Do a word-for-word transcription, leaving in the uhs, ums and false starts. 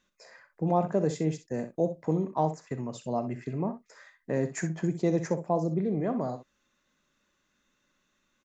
Bu marka da şey işte Oppo'nun alt firması olan bir firma. E, çünkü Türkiye'de çok fazla bilinmiyor ama